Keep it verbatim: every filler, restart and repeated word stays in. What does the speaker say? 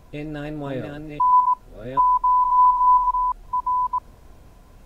N nine Y O.